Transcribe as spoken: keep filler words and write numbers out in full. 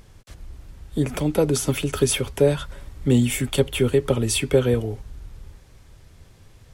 Il tenta de s'infiltrer sur Terre, mais y fut capturé par les super-héros.